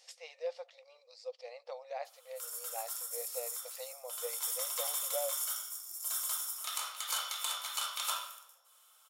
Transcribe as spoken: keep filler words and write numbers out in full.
استهدافك لمين بالظبط؟ يعني انت قول لي عايز تبيع لمين، عايز تبيع سعر تفعيل مبدئي كده، انت قول لي بقى.